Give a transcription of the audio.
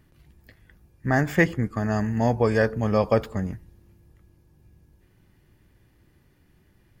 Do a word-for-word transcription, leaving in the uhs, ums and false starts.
من فکر می کنم ما باید ملاقات کنیم.